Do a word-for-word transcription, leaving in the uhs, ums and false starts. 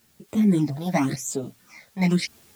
Nell'universo, nello